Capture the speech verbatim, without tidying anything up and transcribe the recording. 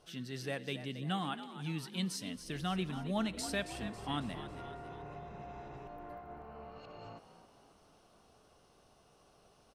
is that they did not use incense. There's not even one exception on that.